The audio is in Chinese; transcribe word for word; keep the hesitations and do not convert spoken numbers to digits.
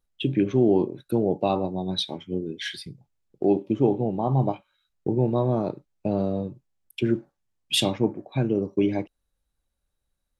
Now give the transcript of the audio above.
就比如说我跟我爸爸妈妈小时候的事情吧，我比如说我跟我妈妈吧，我跟我妈妈，呃，就是小时候不快乐的回忆还